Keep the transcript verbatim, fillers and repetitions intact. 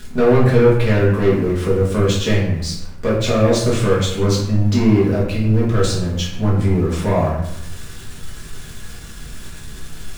No one could have cared greatly for the first James, but Charles the First was indeed a kingly personage when viewed afar.